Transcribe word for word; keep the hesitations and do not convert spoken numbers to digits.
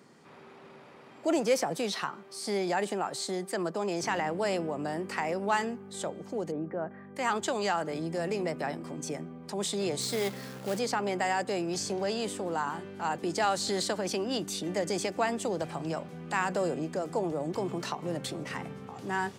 牯岭街小剧场是姚立群老师这么多年下来为我们台湾守护的一个非常重要的一个另类表演空间，同时也是国际上面大家对于行为艺术啦啊比较是社会性议题的这些关注的朋友，大家都有一个共融、共同讨论的平台。好，那